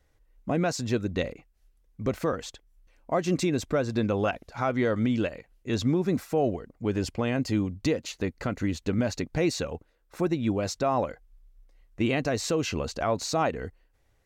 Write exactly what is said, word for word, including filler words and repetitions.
My message of the day. But first, Argentina's president-elect, Javier Milei, is moving forward with his plan to ditch the country's domestic peso for the U S dollar. The anti-socialist outsider